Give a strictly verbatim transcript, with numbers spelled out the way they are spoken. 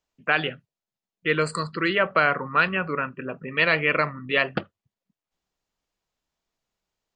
Italia, que los construía para Rumania durante la Primera Guerra Mundial.